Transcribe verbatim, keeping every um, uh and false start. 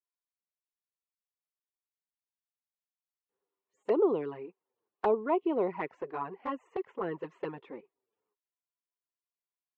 Similarly, a regular hexagon has six lines of symmetry.